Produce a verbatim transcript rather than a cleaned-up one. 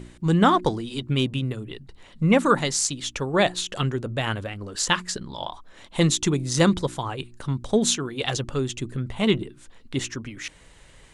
Monopoly, it may be noted, never has ceased to rest under the ban of Anglo-Saxon law, hence to exemplify compulsory as opposed to competitive distribution.